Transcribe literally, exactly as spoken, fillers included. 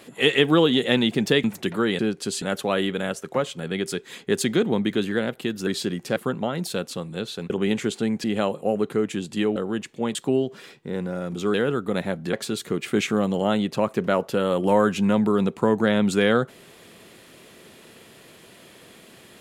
It, it really, and you can take a degree to, to see. That's why I even asked the question. I think it's a it's a good one because you're going to have kids that city different mindsets on this, and it'll be interesting to see how all the coaches deal with Ridge Point School in uh, Missouri. They're going to have Texas, Coach Fisher on the line. You talked about a large number in the programs there.